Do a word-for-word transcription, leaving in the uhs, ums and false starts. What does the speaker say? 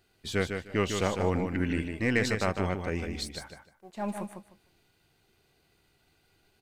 jossa on yli neljäsataatuhatta ihmistä.